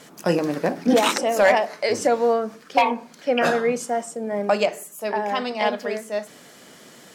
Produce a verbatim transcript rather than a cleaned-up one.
Oh, you want me to go? Yeah, so, Sorry. Uh, so we'll came, came out of recess and then... Oh, yes, so we're coming uh, out of recess.